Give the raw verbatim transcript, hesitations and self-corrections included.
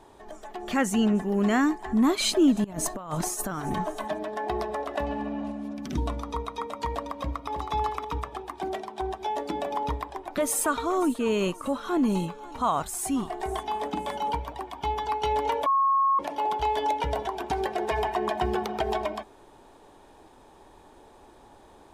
کز این گونه نشنیدی از باستان. قصه های کهن پارسی.